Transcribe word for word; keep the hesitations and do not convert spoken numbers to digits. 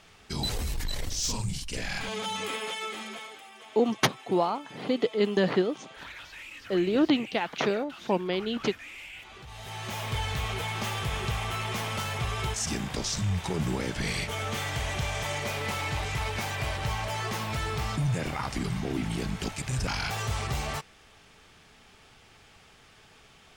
Sónica. Umpqua hid in the hills, eluding capture for many decades. ciento cinco punto nueve. Una radio en movimiento que te da